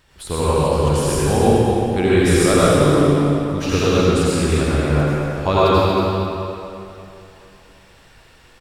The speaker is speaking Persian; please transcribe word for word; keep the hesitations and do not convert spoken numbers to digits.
سراغ سوم پرویسورال گوش دادن موسیقی حالا